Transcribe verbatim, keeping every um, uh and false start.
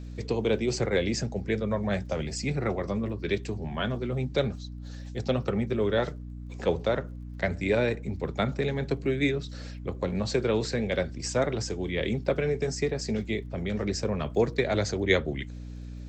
Estos operativos se realizan cumpliendo normas establecidas y resguardando los derechos humanos de los internos. Esto nos permite lograr incautar cantidades importantes de elementos prohibidos, los cuales no se traducen en garantizar la seguridad intrapenitenciaria, sino que también realizar un aporte a la seguridad pública.